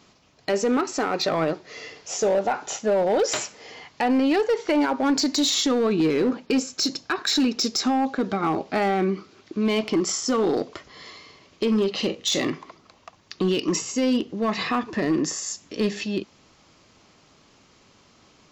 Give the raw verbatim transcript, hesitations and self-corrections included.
as a massage oil. So that's those. And the other thing I wanted to show you is to actually to talk about um, making soap in your kitchen. And you can see what happens if you